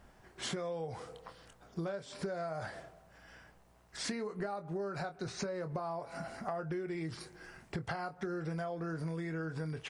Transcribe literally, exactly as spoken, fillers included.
So let's uh, see what God's Word has to say about our duties to pastors and elders and leaders in the church.